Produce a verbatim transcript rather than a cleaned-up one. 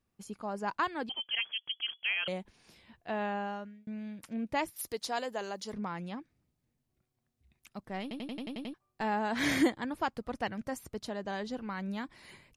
cosa. Hanno di... uh, un test speciale dalla Germania. Ok? Uh, hanno fatto portare un test speciale dalla Germania